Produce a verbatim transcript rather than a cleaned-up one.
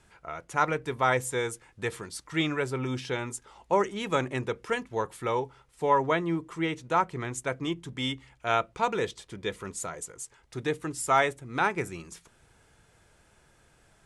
uh, tablet devices, different screen resolutions, or even in the print workflow for when you create documents that need to be uh, published to different sizes, to different sized magazines.